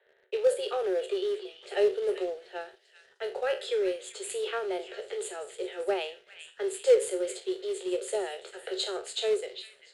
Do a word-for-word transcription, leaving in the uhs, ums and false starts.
It was the honour of the evening to open the ball with her, and quite curious to see how men put themselves in her way, and stood so as to be easily observed and perchance chosen.